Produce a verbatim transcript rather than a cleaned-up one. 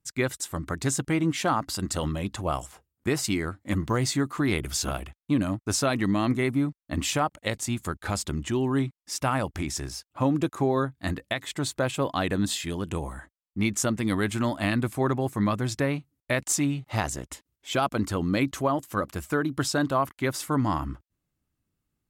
gifts from participating shops until May twelfth. This year, embrace your creative side. You know, the side your mom gave you. And shop Etsy for custom jewelry, style pieces, home decor, and extra special items she'll adore. Need something original and affordable for Mother's Day? Etsy has it. Shop until May twelfth for up to thirty percent off gifts for mom.